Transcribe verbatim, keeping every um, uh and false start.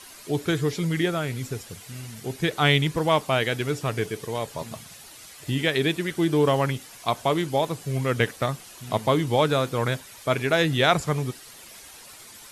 ਉੱਥੇ social media ਦਾ ਆਏ ਨਹੀਂ ਸਿਸਟਮ, ਉੱਥੇ ਆਏ ਨਹੀਂ ਪ੍ਰਭਾਵ ਪਾਏਗਾ ਜਿਵੇਂ ਸਾਡੇ 'ਤੇ ਪ੍ਰਭਾਵ ਪਾਤਾ। ਠੀਕ ਹੈ, ਇਹਦੇ 'ਚ ਵੀ ਕੋਈ ਦੋ ਰਾਵਾਂ ਨਹੀਂ, ਆਪਾਂ ਵੀ ਬਹੁਤ ਫੋਨ ਅਡਿਕਟ ਆ, ਆਪਾਂ ਵੀ ਬਹੁਤ ਜ਼ਿਆਦਾ ਚਲਾਉਣੇ ਆ, ਪਰ ਜਿਹੜਾ ਇਹ ਯਾਰ ਸਾਨੂੰ